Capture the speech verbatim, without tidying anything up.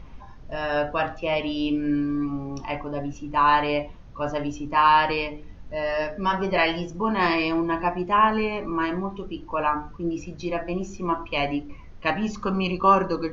eh, quartieri mh, ecco, da visitare, cosa visitare. Eh, ma vedrai, Lisbona è una capitale, ma è molto piccola, quindi si gira benissimo a piedi. Capisco e mi ricordo che